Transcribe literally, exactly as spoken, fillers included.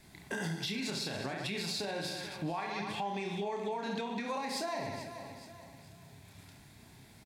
Jesus said, right? Jesus says, why do you call me Lord, Lord, and don't do what I say?